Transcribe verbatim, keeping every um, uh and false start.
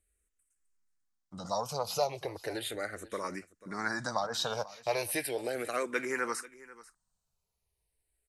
ده العروسه نفسها ممكن ما اتكلمش معاها في الطلعه دي، اللي هو انا ايه ده، معلش انا انا نسيت والله، متعود باجي هنا بس.